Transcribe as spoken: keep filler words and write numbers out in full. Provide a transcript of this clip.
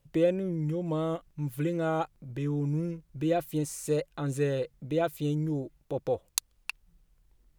Beaniyoma nvleŋa beonu beafeŋ sɛ anzɛ beafeŋ nyo pɔpɔ.